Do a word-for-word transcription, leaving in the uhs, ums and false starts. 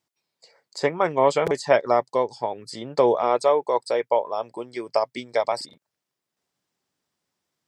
請問我想去赤鱲角航展道亞洲國際博覽館要搭邊架巴士